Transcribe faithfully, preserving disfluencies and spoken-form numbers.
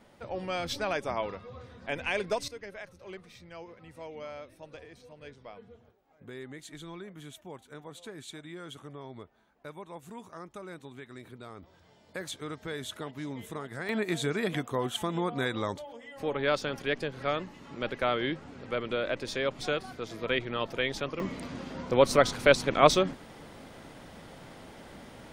Om uh, snelheid te houden. En eigenlijk dat stuk heeft echt het Olympische niveau uh, van, de, van deze baan. B M X is een Olympische sport en wordt steeds serieuzer genomen. Er wordt al vroeg aan talentontwikkeling gedaan. Ex-Europees kampioen Frank Heijnen is de regiocoach van Noord-Nederland. Vorig jaar zijn we een traject ingegaan met de K W U. We hebben de R T C opgezet, dat is het regionaal trainingscentrum. Dat wordt straks gevestigd in Assen.